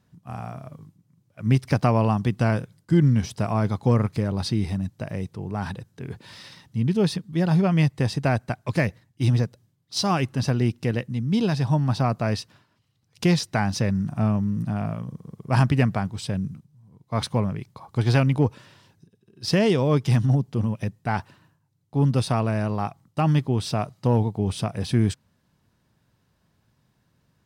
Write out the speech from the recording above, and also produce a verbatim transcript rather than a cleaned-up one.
ää, mitkä tavallaan pitää kynnystä aika korkealla siihen, että ei tule lähdettyä. Niin nyt olisi vielä hyvä miettiä sitä, että okei, ihmiset saa itsensä liikkeelle, niin millä se homma saataisiin kestään sen ähm, äh, vähän pidempään kuin sen kaksi kolme viikkoa. Koska se on niinku, se ei ole oikein muuttunut, että kuntosaleilla tammikuussa, toukokuussa ja syyskuussa